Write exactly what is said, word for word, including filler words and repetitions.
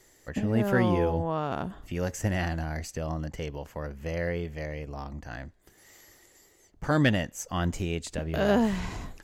Fortunately Ew. for you, Felix and Anna are still on the table for a very, very long time. Permanence on T H W F. Ugh.